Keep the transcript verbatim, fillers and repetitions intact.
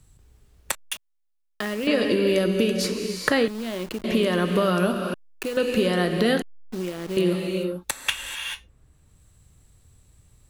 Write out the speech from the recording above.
Aryo i wi abic ka inyai ki pyeraboro kelo pyeradek wiye aryo.